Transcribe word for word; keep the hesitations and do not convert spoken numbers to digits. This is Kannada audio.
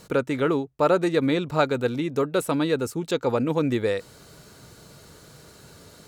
ಪ್ರತಿಗಳು ಪರದೆಯ ಮೇಲ್ಭಾಗದಲ್ಲಿ ದೊಡ್ಡ ಸಮಯದ ಸೂಚಕವನ್ನು ಹೊಂದಿವೆ.